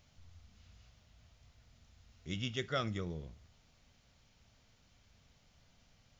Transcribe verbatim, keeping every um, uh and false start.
идите к ангелу